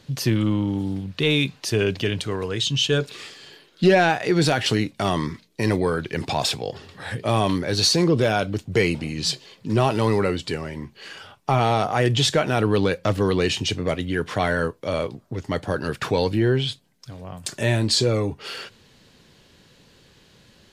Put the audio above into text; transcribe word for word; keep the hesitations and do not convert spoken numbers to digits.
to date, to get into a relationship? Yeah, it was actually, um, in a word, impossible. Right. Um, as a single dad with babies, not knowing what I was doing, uh, I had just gotten out of, rela- of a relationship about a year prior uh, with my partner of twelve years. Oh, wow. And so